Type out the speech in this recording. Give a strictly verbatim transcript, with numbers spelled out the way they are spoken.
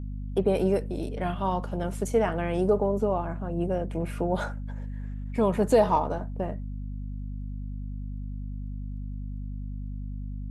一边一个一，然后可能夫妻两个人一个工作，然后一个读书，这种是最好的，对。